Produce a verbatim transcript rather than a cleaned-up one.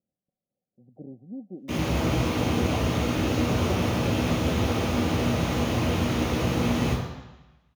Zgryźliwy i...